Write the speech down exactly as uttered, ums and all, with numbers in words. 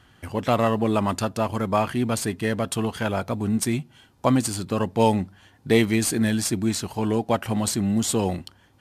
Go tla rarabolla mathata gore baagi ba seke ba thologela ka bontsi kwa metsesetoropong. Davis e ne le sebui segolo kwa tlhomosemmusong.